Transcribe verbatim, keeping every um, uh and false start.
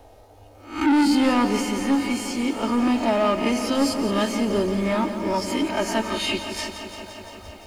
Plusieurs de ces officiers remettent alors Bessos aux Macédoniens, lancés à sa poursuite.